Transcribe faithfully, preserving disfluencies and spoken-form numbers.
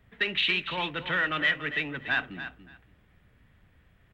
think she called the turn on everything that's happened.